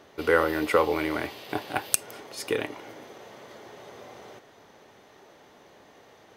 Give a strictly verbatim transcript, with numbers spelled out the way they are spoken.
the barrel, you're in trouble anyway. Just kidding.